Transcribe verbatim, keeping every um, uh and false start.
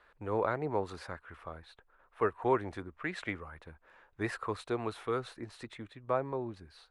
No animals are sacrificed, for according to the priestly writer, this custom was first instituted by Moses.